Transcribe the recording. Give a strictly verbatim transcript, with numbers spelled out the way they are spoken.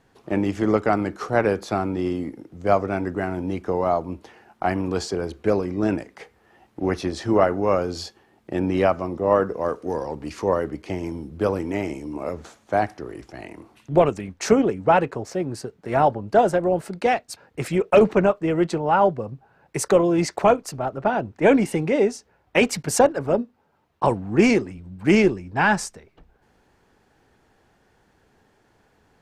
And if you look on the credits on the Velvet Underground and Nico album, I'm listed as Billy Linick, which is who I was in the avant-garde art world before I became Billy Name of Factory fame. One of the truly radical things that the album does, everyone forgets. If you open up the original album, it's got all these quotes about the band. The only thing is, eighty percent of them are really, really nasty.